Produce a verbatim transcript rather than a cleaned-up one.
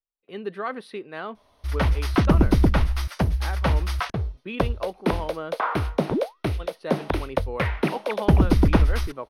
in the driver's seat now with a stunner at home, beating Oklahoma twenty-seven twenty-four. Oklahoma, the University of Oklahoma.